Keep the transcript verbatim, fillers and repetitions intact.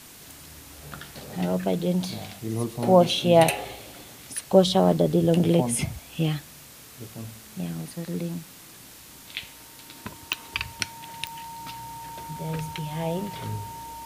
I hope I didn't squash, yeah, squash our daddy long legs. Yeah, yeah, I was holding. There is behind.